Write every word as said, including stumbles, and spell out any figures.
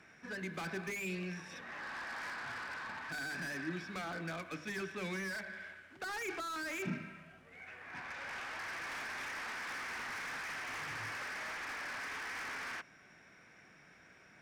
And the butter beans. You smart enough. I'll see you soon here. Bye-bye.